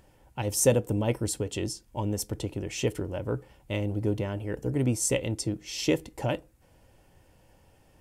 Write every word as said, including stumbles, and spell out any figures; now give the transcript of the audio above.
I've set up the micro switches on this particular shifter lever, and we go down here. They're going to be set into shift cut.